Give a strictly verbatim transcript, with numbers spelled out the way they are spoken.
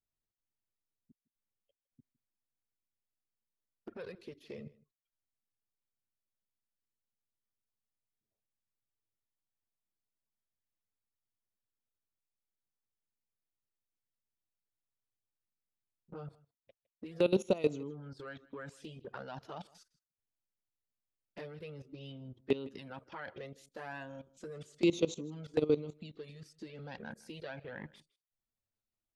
Put the kitchen. Uh, these are the size rooms where we're seeing a lot of. Everything is being built in apartment style. So them spacious rooms that when people used to, you might not see that here.